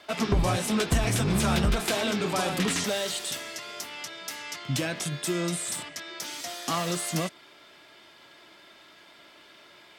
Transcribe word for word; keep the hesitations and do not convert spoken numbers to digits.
Beweis ohne Tags an den Zahlen und der Fällen, du weißt, du bist schlecht. Get to this. Alles was